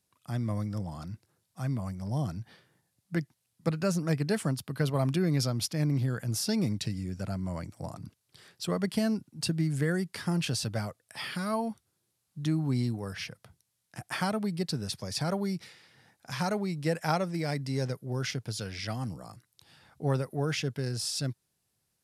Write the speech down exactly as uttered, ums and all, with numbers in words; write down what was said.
I'm mowing the lawn, I'm mowing the lawn. But, but it doesn't make a difference because what I'm doing is I'm standing here and singing to you that I'm mowing the lawn. So I began to be very conscious about how do we worship? How do we get to this place? How do we, how do we get out of the idea that worship is a genre or that worship is simply